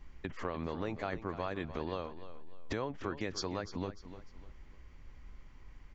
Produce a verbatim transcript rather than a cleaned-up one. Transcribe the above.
it from the link I provided below. Don't forget select look.